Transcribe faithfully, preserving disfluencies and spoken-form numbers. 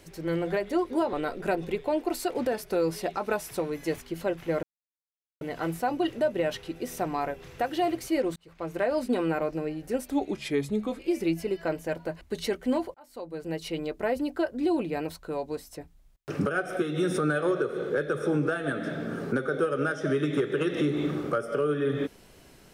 Наградил глава гран-при конкурса удостоился образцовый детский фольклорный ансамбль «Добряшки» из Самары. Также Алексей Русских поздравил с Днем народного единства участников и зрителей концерта, подчеркнув особое значение праздника для Ульяновской области. Братское единство народов – это фундамент, на котором наши великие предки построили